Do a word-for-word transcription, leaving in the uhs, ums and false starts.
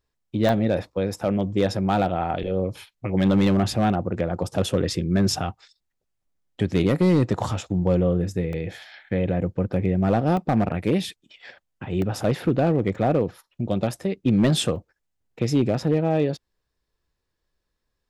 Y ya, mira, después de estar unos días en Málaga, yo recomiendo mínimo una semana porque la Costa del Sol es inmensa. Yo te diría que te cojas un vuelo desde el aeropuerto aquí de Málaga para Marrakech y ahí vas a disfrutar porque, claro, un contraste inmenso. Que sí, que vas a llegar y vas